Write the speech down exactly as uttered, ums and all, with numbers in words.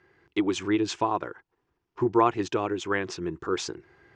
It was Rita's father, who brought his daughter's ransom in person.